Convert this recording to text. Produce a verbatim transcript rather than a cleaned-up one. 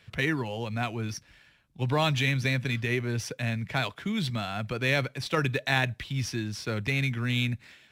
payroll, and that was LeBron James, Anthony Davis, and Kyle Kuzma, but they have started to add pieces. So Danny Green,